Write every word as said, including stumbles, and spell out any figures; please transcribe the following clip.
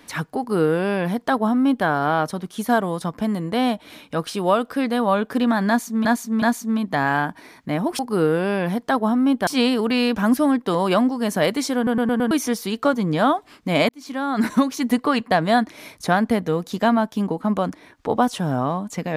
작곡을 했다고 합니다. 저도 기사로 접했는데 역시 월클 대 월클이 만났습니다. 만났습니다. 네, 혹시 곡을 했다고 합니다. 혹시 우리 방송을 또 영국에서 에드시런 듣고 있을 수 있거든요. 네, 에드시런 혹시 듣고 있다면 저한테도 기가 막힌 곡 한번 뽑아줘요. 제가